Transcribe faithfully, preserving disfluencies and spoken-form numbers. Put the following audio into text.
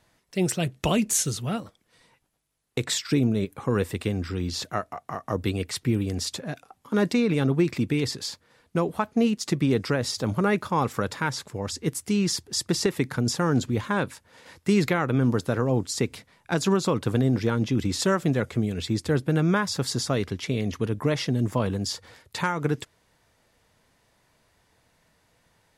things like bites as well. Extremely horrific injuries are, are, are being experienced uh, on a daily, on a weekly basis. Now, what needs to be addressed, and when I call for a task force, it's these specific concerns we have. These Garda members that are out sick as a result of an injury on duty, serving their communities, there's been a massive societal change with aggression and violence targeted